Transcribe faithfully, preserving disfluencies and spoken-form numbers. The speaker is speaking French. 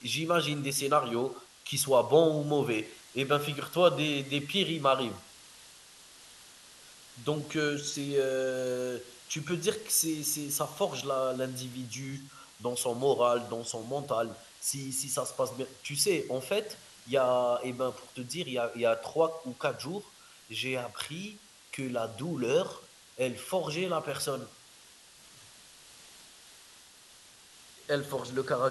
j'imagine des scénarios qui soient bons ou mauvais. Et bien, figure-toi, des, des pires, ils m'arrivent. Donc, euh, c'est, euh, tu peux dire que c'est, c'est, ça forge la- l'individu dans son moral, dans son mental, si, si ça se passe bien. Tu sais, en fait, il y a, eh ben, pour te dire, il y a, il y a trois ou quatre jours, j'ai appris que la douleur, elle forgeait la personne. Elle forge le caractère.